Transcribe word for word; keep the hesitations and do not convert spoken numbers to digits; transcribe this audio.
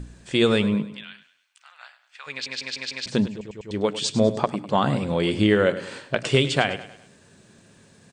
feeling, you know, I don't know, feeling you watch a small puppy playing, or you hear a, a keychain